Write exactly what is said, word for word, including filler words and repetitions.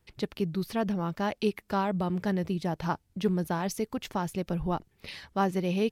जबकि दूसरा धमाका एक कार बम का नतीजा था जो मज़ार से कुछ फासले पर हुआ। वाज़ेह रहे